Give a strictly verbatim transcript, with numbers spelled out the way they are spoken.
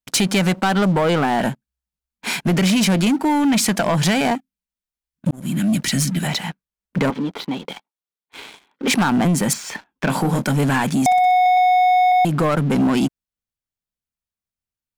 či tě vypadl boiler. Vydržíš hodinku, než se to ohřeje? Mluví na mě přes dveře. Dovnitř nejde. Když má menzes, trochu ho to vyvádí z Igor by mojí